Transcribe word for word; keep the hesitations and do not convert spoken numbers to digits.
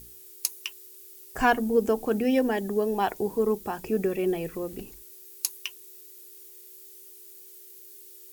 Kar budho kod yueyo maduong' mar Uhuru Park yudore Nairobi.